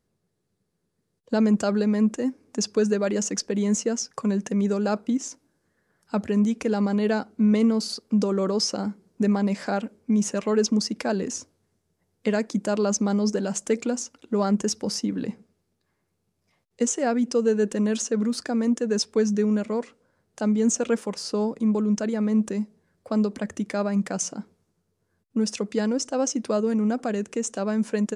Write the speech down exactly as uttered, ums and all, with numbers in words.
Lamentablemente, después de varias experiencias con el temido lápiz, aprendí que la manera menos dolorosa de manejar mis errores musicales era quitar las manos de las teclas lo antes posible. Ese hábito de detenerse bruscamente después de un error también se reforzó involuntariamente cuando practicaba en casa. Nuestro piano estaba situado en una pared que estaba enfrente